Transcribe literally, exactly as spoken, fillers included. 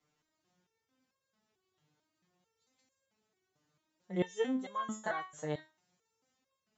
Режим демонстрации.